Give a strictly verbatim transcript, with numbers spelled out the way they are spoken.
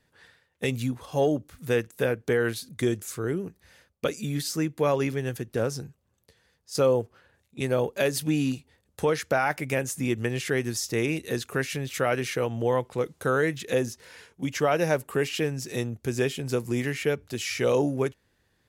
And you hope that that bears good fruit, but you sleep well even if it doesn't. So, you know, as we push back against the administrative state, as Christians try to show moral courage, as we try to have Christians in positions of leadership to show what